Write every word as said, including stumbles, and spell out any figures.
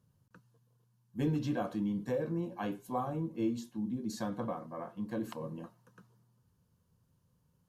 Venne girato in interni ai Flying A Studio di Santa Barbara, in California.